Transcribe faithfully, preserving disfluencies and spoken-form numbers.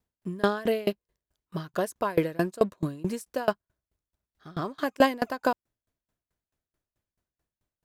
ना रे, म्हाका स्पायडरांचो भंय दिसता. हांव हात लायना ताका.